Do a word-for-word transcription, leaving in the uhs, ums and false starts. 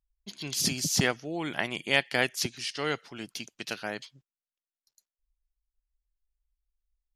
Könnten Sie sehr wohl eine ehrgeizige Steuerpolitik betreiben.